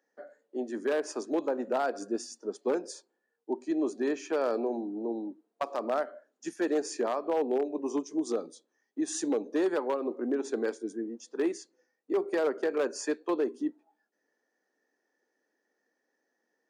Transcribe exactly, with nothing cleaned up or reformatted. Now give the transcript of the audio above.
em diversas modalidades desses transplantes, o que nos deixa num, num patamar diferenciado ao longo dos últimos anos. Isso se manteve agora no primeiro semestre de dois mil e vinte e três, e eu quero aqui agradecer toda a equipe